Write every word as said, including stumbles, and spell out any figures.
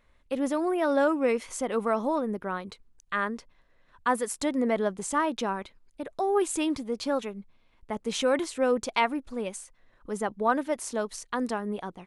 It was only a low roof set over a hole in the ground, and, as it stood in the middle of the side yard, it always seemed to the children that the shortest road to every place was up one of its slopes and down the other.